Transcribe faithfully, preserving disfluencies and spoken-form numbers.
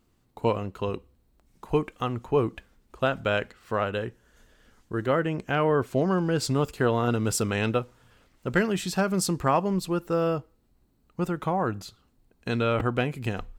quote unquote, quote unquote, clapback Friday regarding our former Miss North Carolina, Miss Amanda. Apparently she's having some problems with uh with her cards and uh, her bank account.